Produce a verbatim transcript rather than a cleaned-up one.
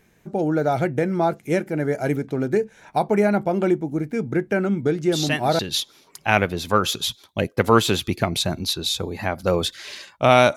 உள்ளதாக டென்மார்க் ஏற்கனவே அறிவித்துள்ளது. அப்படியான பங்களிப்பு குறித்து பிரிட்டனும் பெல்ஜியமும் out of his verses, like the verses become sentences, so we have those. Uh,